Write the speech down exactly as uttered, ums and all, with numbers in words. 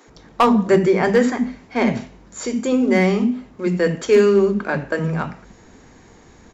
Oh, the, the other side have sitting there with the tail uh, turning up.